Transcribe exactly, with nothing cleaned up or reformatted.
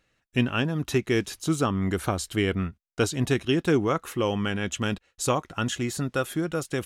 in einem Ticket zusammengefasst werden. Das integrierte Workflow-Management sorgt anschließend dafür, dass der